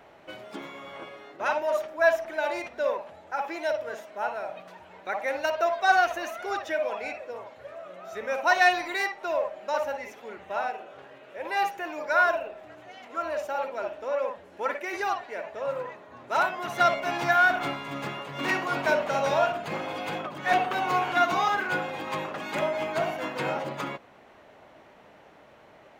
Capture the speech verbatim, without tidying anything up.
Vamos pues, Clarito, afina tu espada, pa' que en la topada se escuche bonito. Si me falla el grito, vas a disculpar. En este lugar yo le salgo al toro, porque yo te atoro. Vamos a pelear, vivo encantador, el nuevo honrador.